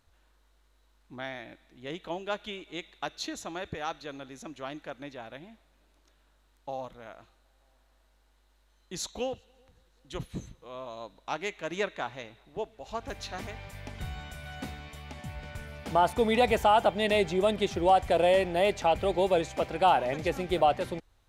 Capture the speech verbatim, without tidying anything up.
मैं यही कहूँगा कि एक अच्छे समय पे आप जर्नलिज्म ज्वाइन करने जा रहे हैं और स्कोप जो आगे करियर का है वो बहुत अच्छा है। मास्को मीडिया के साथ अपने नए जीवन की शुरुआत कर रहे नए छात्रों को वरिष्ठ पत्रकार एन के सिंह की बातें सुन